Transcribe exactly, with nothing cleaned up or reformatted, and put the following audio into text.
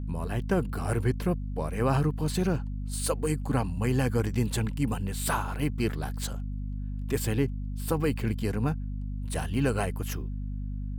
मलाई त घरभित्र परेवाहरू पसेर सबै कुरा मैला गरिदिन्छन् कि भन्ने साह्रै पिर लाग्छ। त्यसैले सबै खिड्कीहरूमा जाली लगाएको छु।